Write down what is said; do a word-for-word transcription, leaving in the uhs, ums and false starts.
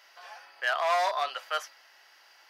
They're all on the first